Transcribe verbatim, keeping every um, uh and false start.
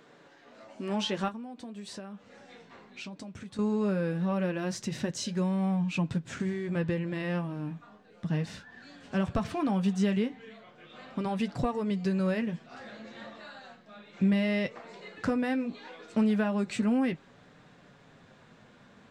Non, j'ai rarement entendu ça. J'entends plutôt euh, « Oh là là, c'était fatigant, j'en peux plus, ma belle-mère... Euh, ». Bref. Alors parfois, on a envie d'y aller. On a envie de croire au mythe de Noël. Mais quand même, on y va à reculons et